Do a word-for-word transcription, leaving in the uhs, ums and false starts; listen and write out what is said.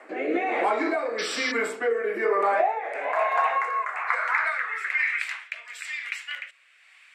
Amen. Oh, you got to receive the Spirit in here tonight.